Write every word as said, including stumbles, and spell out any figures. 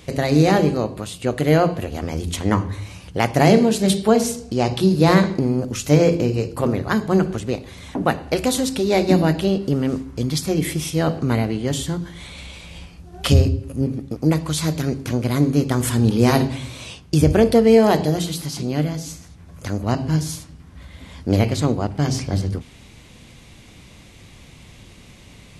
que traía, digo, pues yo creo, pero ya me ha dicho no, la traemos después y aquí ya mmm, usted eh, come. Ah, bueno, pues bien. Bueno, el caso es que ya llego aquí y me, en este edificio maravilloso, que una cosa tan, tan grande, tan familiar, y de pronto veo a todas estas señoras tan guapas. Mira que son guapas las de tu...